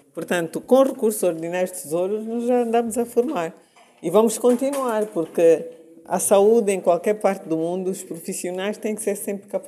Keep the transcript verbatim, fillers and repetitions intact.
Portanto, com recursos ordinários de tesouros, nós já andamos a formar. E vamos continuar, porque a saúde em qualquer parte do mundo, os profissionais têm que ser sempre capacitados.